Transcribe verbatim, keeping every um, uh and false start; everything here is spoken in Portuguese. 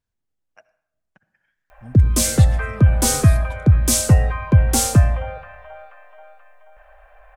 Vamos por